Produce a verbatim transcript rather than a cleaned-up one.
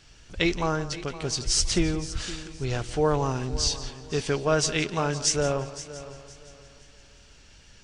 eight lines, but because it's two, we have four lines. If it was eight lines though,